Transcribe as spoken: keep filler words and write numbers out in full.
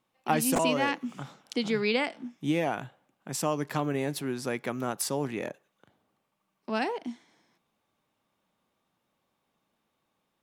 I Did you saw see it. that? Did you read it? Yeah. I saw the common answer is like, I'm not sold yet. What?